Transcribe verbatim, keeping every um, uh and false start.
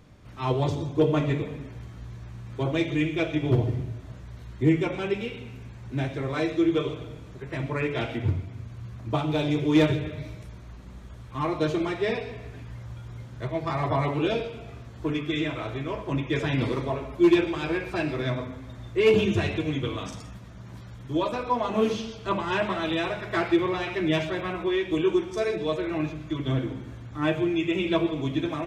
आवाज खूप गंमत येतो बरं मागीर ग्रीन कार्ड दिवो ग्रीन कार्ड म्हणजे की नॅचरलाइज करपाक टेम्पररी कार्ड दिवो बांगाली ओयार আর দেশের মাঝে এখন ফারা ফারা বলে খনিকে রাজিনর খনিকে সাইন করে বলে পিডিএর মারের সাইন করে আমার এই হিন সাইতে মুনি বললাম দু হাজার কো মানুষ মায়ের বাঙালিয়ার কার্ড দিবলা একটা নিয়াস পাইবান কই কইলো করতে পারে দু হাজার মানুষ কি উঠে হলো আইফোন নিতে হিলা হতো বুঝতে